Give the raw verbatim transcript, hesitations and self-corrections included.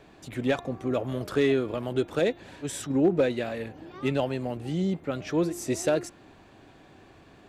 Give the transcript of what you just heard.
particulières qu'on peut leur montrer vraiment de près. Sous l'eau, bah, y a énormément de vie, plein de choses. C'est ça que